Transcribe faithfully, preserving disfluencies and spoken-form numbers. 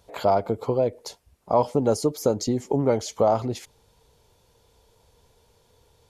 Krake korrekt, auch wenn das Substantiv umgangssprachlich